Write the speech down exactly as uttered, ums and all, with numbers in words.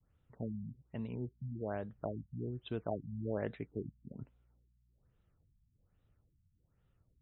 can an A C read five years without more education?